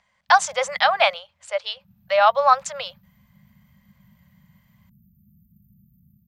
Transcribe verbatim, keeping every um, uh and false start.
"Elsie doesn't own any," said he. "They all belong to me."